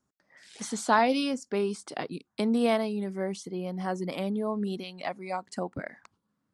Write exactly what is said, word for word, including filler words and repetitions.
The society is based at Indiana University and has an annual meeting every October.